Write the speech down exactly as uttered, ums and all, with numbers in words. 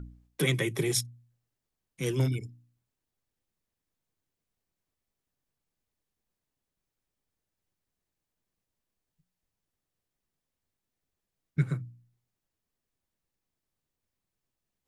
treinta y tres, el número.